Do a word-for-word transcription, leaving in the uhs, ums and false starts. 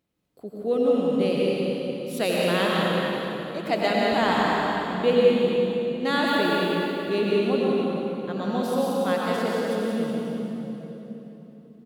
Kukuo no mu dɛ sɔimaa ekadampa bɛyi na afei yɛyi mo no ama mo so ma akɛhyɛ tutu